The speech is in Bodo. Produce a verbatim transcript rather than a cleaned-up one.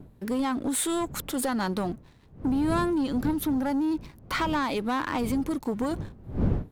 गैयां उसु खुथु जाना दं। बियो आंनि ओंखाम संग्रानि थाला एबा आइजेंफोरखौबो